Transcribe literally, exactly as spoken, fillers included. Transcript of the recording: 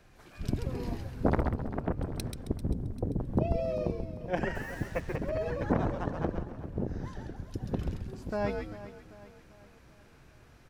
Stag.